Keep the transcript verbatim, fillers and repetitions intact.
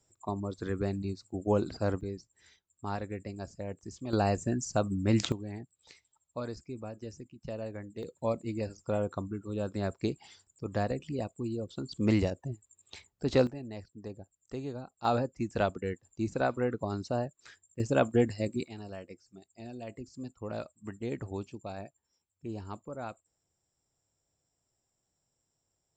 Commerce, revenues, Google service, marketing assets, इसमें licence सब मिल चुके हैं। और इसके बाद जैसे कि चार आठ घंटे और एक सब्सक्राइबर कंप्लीट हो जाते हैं आपके, तो डायरेक्टली आपको ये ऑप्शंस मिल जाते हैं। तो चलते हैं नेक्स्ट देखा देखिएगा अब है तीसरा अपडेट। तीसरा अपडेट कौन सा है? तीसरा अपडेट है कि एनालिटिक्स में एनालिटिक्स में थोड़ा अपडेट हो चुका है कि यहाँ पर आप